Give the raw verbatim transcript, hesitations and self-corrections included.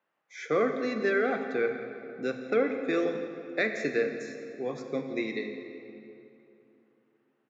Shortly thereafter, the third film, "Accidents", was completed.